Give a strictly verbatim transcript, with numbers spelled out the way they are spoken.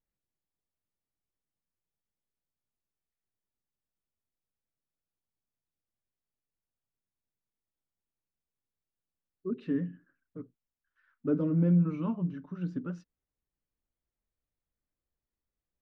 Ok. Euh, Bah, dans le même genre, du coup, je sais pas si